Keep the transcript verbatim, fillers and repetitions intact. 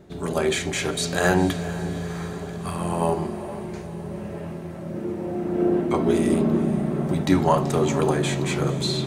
relationships end, um, but we we do want those relationships.